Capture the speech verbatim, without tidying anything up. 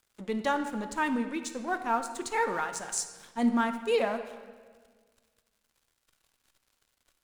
had been done from the time we reached the workhouse to terrorize us, and my fear